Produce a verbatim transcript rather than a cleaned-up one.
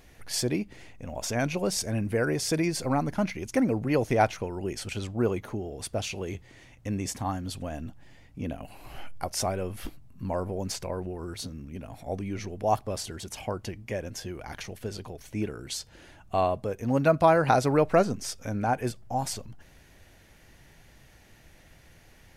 City, in Los Angeles, and in various cities around the country. It's getting a real theatrical release, which is really cool, especially in these times when, you know, outside of Marvel and Star Wars and, you know, all the usual blockbusters, it's hard to get into actual physical theaters. Uh, but Inland Empire has a real presence, and that is awesome.